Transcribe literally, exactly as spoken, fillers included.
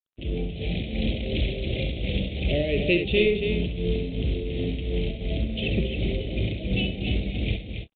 Alright, say cheese.